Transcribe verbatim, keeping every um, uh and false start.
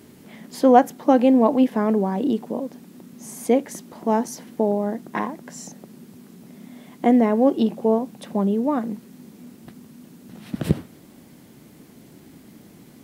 So let's plug in what we found y equaled. six plus four x. And that will equal twenty-one.